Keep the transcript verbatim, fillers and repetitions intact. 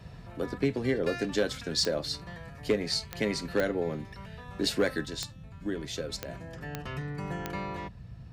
Let the people hear it. Let them judge for themselves. Kenny's Kenny's incredible, and this record just really shows that.